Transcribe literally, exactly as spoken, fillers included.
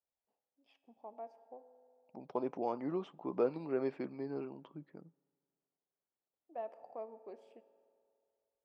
Je comprends pas trop. Vous me prenez pour un nulos ou quoi? Bah non, j'ai jamais fait le ménage dans le truc. Bah pourquoi vous postulez?